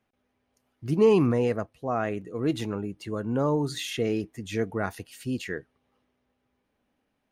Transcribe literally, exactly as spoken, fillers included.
The name may have applied originally to a nose-shaped geographic feature.